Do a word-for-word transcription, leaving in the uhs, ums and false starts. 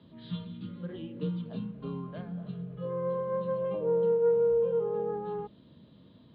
Meribet